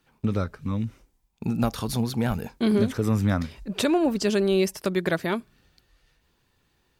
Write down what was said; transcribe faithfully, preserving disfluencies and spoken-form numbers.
No tak, no. Nadchodzą zmiany. Mhm. Nadchodzą zmiany. Czemu mówicie, że nie jest to biografia?